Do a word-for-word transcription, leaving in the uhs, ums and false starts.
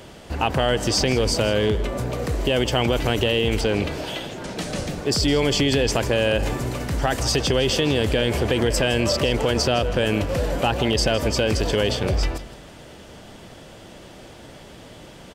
Our priority is singles, so yeah, we try and work on our games, and it's, you almost use it as like a practice situation, you know, going for big returns, game points up, and backing yourself in certain situations.